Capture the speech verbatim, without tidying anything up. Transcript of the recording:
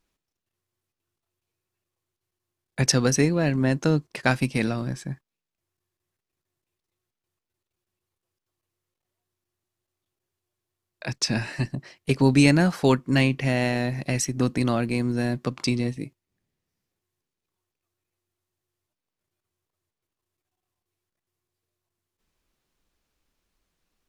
अच्छा, बस एक बार। मैं तो काफ़ी खेला हूँ ऐसे। अच्छा। एक वो भी है ना, फोर्टनाइट है। ऐसी दो तीन और गेम्स हैं पबजी जैसी।